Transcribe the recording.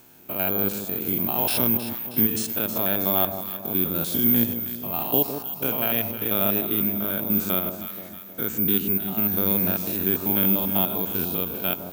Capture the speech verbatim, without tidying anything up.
als der eben auch schon mit dabei war, Oliver Süme war auch dabei, der in unserer öffentlichen Anhörung hat die Willkommen nochmal auf